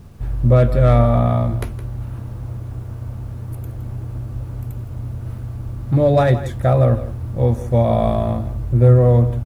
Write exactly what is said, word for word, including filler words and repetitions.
but uh, more light color of uh, the road.